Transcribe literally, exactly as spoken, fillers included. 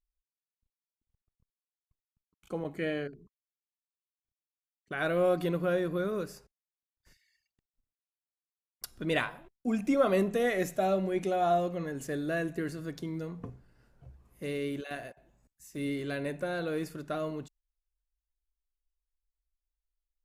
Como que, claro, ¿quién no juega videojuegos? Pues mira, últimamente he estado muy clavado con el Zelda del Tears of the Kingdom. eh, y la, sí, la neta lo he disfrutado mucho.